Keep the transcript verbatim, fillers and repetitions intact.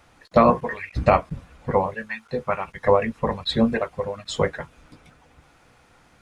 arrestado por la Gestapo, probablemente para recabar información de la corona sueca.